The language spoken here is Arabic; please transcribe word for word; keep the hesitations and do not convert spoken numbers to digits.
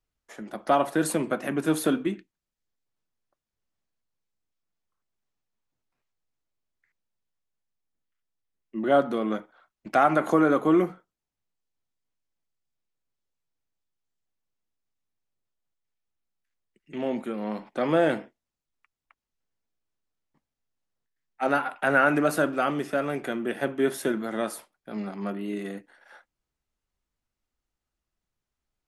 انت بتعرف ترسم؟ بتحب تفصل بيه؟ بجد والله؟ انت عندك كل ده كله؟ ممكن، اه، تمام. انا انا عندي مثلا ابن عمي فعلا كان بيحب يفصل بالرسم، كان لما بي